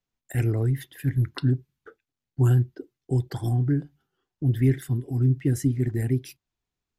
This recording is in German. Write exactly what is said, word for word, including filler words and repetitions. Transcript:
Er läuft für den Club Pointe-aux-Trembles und wird von Olympiasieger Derrick